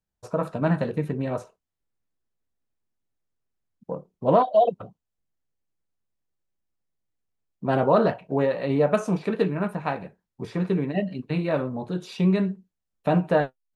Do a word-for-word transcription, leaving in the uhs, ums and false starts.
التذكره في ثمنها ثلاثين في المية مثلا. والله أعلم. ما انا بقول لك، وهي بس مشكله اليونان في حاجه، مشكله اليونان ان هي من منطقه الشنجن. فانت